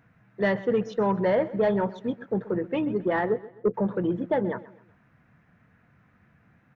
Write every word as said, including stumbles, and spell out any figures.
La sélection anglaise gagne ensuite contre le Pays de Galles et contre les Italiens.